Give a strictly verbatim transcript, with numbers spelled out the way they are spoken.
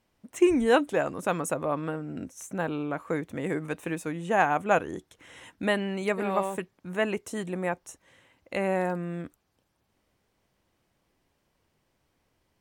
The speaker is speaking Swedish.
ting egentligen. Och sen man säger bara, men snälla skjut mig i huvudet för du är så jävla rik. Men jag vill ja. vara för, väldigt tydlig med att... Ehm,